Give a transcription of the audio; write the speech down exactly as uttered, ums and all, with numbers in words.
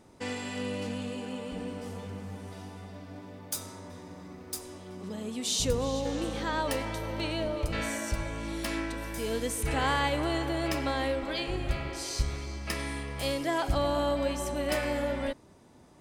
Where you show me how it feels to feel the sky within my reach, and I always will.